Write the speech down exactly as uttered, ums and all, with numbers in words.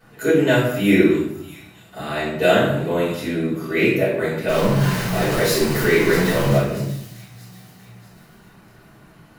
Good enough view. I'm done. I'm going to create that ringtone by pressing the Create Ringtone button.